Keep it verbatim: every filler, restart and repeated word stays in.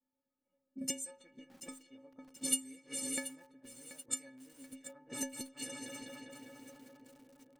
Des ateliers de défis reconstitués et des permettent de mieux appréhender les différentes